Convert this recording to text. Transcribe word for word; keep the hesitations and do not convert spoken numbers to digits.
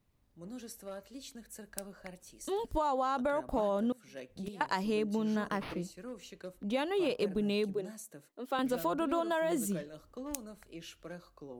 Mpo a waberko no dia ahebu na afi. Dia no ye ebu na ebu. Mfanza fododo na rezi.